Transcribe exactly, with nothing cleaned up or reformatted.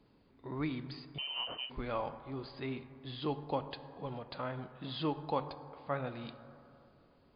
ribs in Creole, you'll say zo côte. One more time, zo côte. Finally,